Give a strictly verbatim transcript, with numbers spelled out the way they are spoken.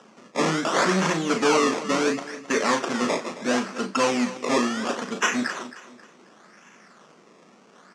On seizing the boy's bag, the alchemist begs the gold coins to the priest.